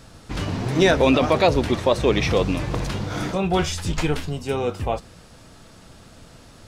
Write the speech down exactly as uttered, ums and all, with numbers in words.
Нет. Он там показывал какую-то фасоль еще одну. Он больше стикеров не делает фас.